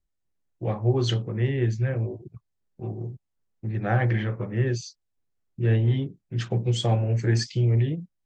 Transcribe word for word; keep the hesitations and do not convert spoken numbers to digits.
o arroz japonês, né? O, o vinagre japonês. E aí a gente compra um salmão fresquinho ali,